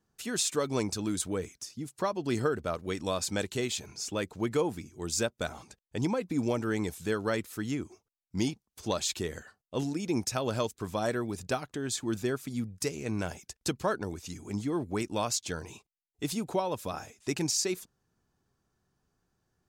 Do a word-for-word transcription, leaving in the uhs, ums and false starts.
If you're struggling to lose weight, you've probably heard about weight loss medications like Wegovy or Zepbound, and you might be wondering if they're right for you. Meet PlushCare, a leading telehealth provider with doctors who are there for you day and night to partner with you in your weight loss journey. If you qualify, they can safely...